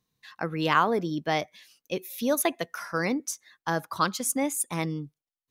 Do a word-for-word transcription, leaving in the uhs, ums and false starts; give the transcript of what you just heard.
a reality, but it feels like the current of consciousness and